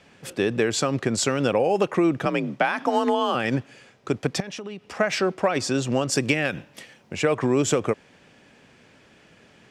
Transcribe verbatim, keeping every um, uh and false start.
There's some concern that all the crude coming back online could potentially pressure prices once again. Michelle Caruso.